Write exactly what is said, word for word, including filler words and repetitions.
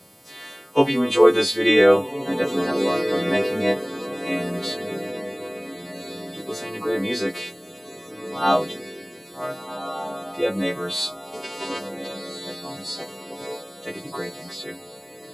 Hope you enjoyed this video. I definitely had a lot of fun making it, and keep listening to great music. Loud. If you have neighbors, headphones. They could do great things too.